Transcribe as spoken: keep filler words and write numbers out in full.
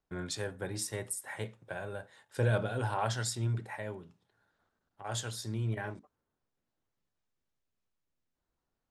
انا شايف باريس هي تستحق، بقى لها فرقة بقى لها عشر سنين بتحاول. عشر سنين يا عم.